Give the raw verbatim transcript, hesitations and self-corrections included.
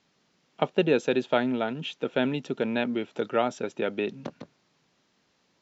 after their satisfying lunch the family took a nap with the grass as their bed